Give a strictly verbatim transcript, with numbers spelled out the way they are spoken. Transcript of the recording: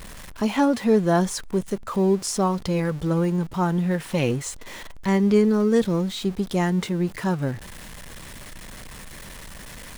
I held her thus with the cold salt air blowing upon her face, and in a little she began to recover.